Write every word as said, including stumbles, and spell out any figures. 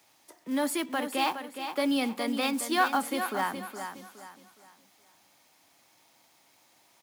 No sé per què tenien tendència a fer flam.